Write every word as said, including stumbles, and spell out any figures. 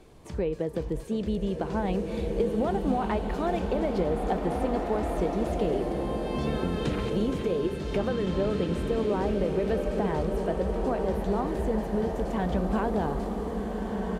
Skyscrapers of the C B D behind is one of more iconic images of the Singapore cityscape. These days, government buildings still line the river's banks, but the port has long since moved to Tanjong Pagar.